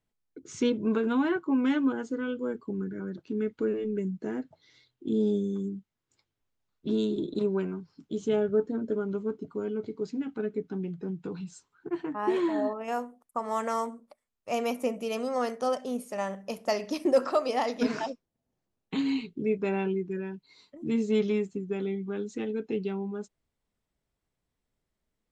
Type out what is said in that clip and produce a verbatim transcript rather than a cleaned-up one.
Sí, pues no voy a comer, voy a hacer algo de comer, a ver qué me puedo inventar. Y, y, y bueno, y si algo te, te mando fotico de lo que cocina para que también te antojes. Ay, obvio, cómo no. Eh, me sentiré en mi momento de Instagram, stalkeando comida de alguien más. Literal, literal. Sí, sí, listo, dale, igual si algo te llamo más